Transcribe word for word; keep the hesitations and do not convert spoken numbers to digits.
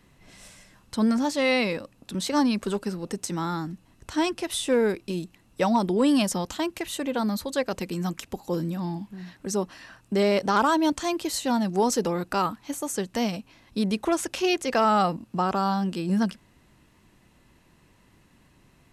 저는 사실 좀 시간이 부족해서 못했지만 타임캡슐 이 영화 노잉에서 타임캡슐이라는 소재가 되게 인상 깊었거든요. 음. 그래서 내 나라면 타임캡슐 안에 무엇을 넣을까 했었을 때 이 니콜라스 케이지가 말한 게 인상 깊